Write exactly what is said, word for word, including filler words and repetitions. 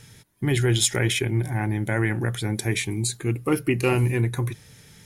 Image registration and invariant representations could both be done in a computational